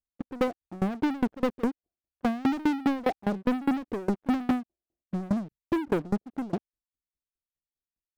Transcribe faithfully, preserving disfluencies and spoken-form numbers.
ആദ്യ മത്സരത്തിൽ കാമറൂണിനോട് അർജന്റീന തോൽക്കുമെന്ന് ഞാൻ ഒട്ടും പ്രതീക്ഷിച്ചില്ല.